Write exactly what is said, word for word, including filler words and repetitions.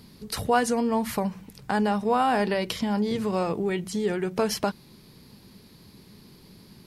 Trois ans de l'enfant. Anna Roy, elle a écrit un livre où elle dit le postpartum.